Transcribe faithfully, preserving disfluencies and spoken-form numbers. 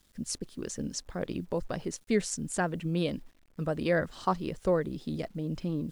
conspicuous in this party both by his fierce and savage mien and by the air of haughty authority he yet maintained.